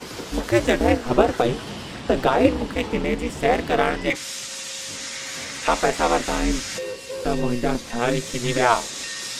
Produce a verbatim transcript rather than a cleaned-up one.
मूंखे जॾहिं ख़बर पई त गाइड मूंखे किले जी सैर कराइण जे छा पैसा वरिता आहिनि त मुंहिंजा ध्यान खिजी विया।